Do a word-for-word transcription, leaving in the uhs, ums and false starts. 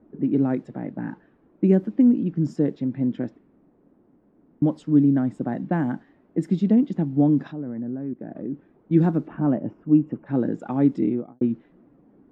that you liked about that. The other thing that you can search in Pinterest, what's really nice about that is because you don't just have one colour in a logo, you have a palette, a suite of colours. I do. I